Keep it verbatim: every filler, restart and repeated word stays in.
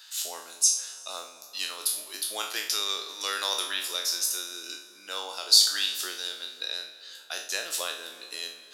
performance. Um, you know, it's it's one thing to learn all the reflexes, to know how to screen for them and, and identify them in